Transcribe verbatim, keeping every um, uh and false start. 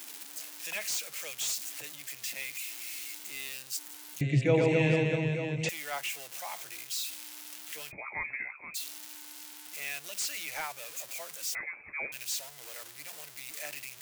The next approach that you can take is you could go in to your actual properties, go into and let's say you have a, a part that's a minute song or whatever. You don't want to be editing